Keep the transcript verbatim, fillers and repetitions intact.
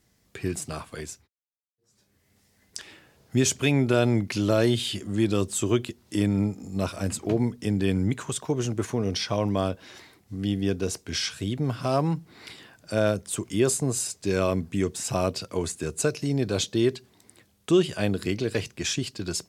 Pilznachweis. Wir springen dann gleich wieder zurück in, nach eins oben in den mikroskopischen Befund und schauen mal, wie wir das beschrieben haben. Äh, zuerstens der Biopsat aus der Z-Linie, da steht, durch ein regelrecht geschichtetes